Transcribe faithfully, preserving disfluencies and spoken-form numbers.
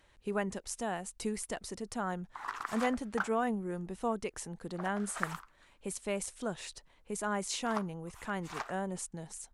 He went upstairs, two steps at a time, and entered the drawing room before Dixon could announce him, his face flushed, his eyes shining with kindly earnestness.